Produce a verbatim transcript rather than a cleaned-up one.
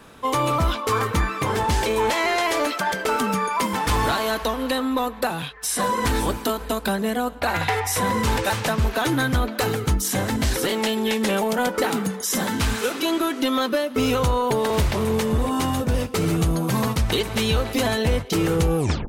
Raya tongen boga, moto toka neroka, kata mukana noka, seninyi me urota. Looking good in my baby oh, oh baby oh, Ethiopia lady oh.